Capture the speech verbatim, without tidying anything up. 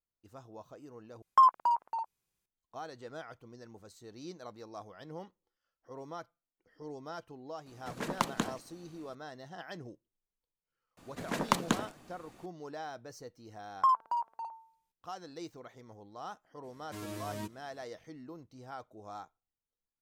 فهو خير له. قال جماعة من المفسرين رضي الله عنهم: حرمات حرمات الله هاهنا معاصيه وما نهى عنه، وتعظيمها ترك ملابستها. قال الليث رحمه الله: حرمات الله ما لا يحل انتهاكها،